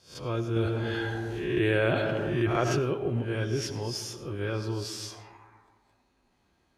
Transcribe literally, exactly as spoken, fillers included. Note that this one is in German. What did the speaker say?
Er hatte um Realismus versus